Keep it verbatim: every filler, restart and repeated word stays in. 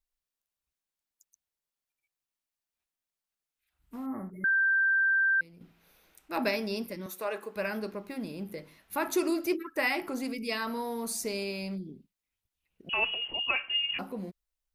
Ah, bene, bene. Vabbè, niente, non sto recuperando proprio niente. Faccio l'ultima a te così vediamo se... Ah, comunque.